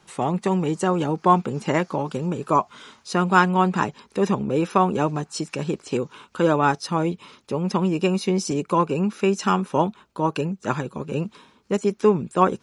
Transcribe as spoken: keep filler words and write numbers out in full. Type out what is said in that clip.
訪中美洲友邦並且過境美國，相關安排都同美方有密切嘅協調。佢又話蔡總統已經宣示過境非參訪，過境就係過境，一啲都唔多亦